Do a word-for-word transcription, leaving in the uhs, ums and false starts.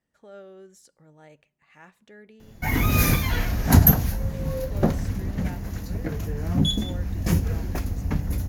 clothes or like half dirty? Clothes strewn about the room, or do they don't?